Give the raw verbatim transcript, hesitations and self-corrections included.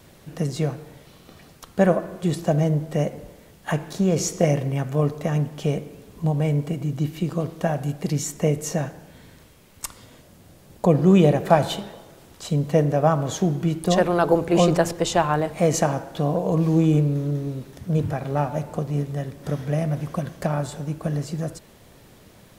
Attenzione, però giustamente a chi esterni a volte anche momenti di difficoltà, di tristezza, con lui era facile, ci intendavamo subito. C'era una complicità o, speciale. Esatto, o lui mh, mi parlava ecco, di, del problema, di quel caso, di quelle situazioni.